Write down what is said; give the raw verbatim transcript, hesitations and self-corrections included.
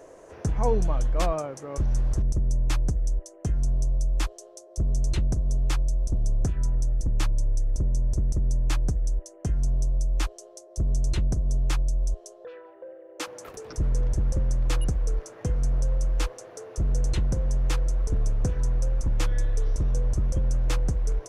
Oh my god, bro.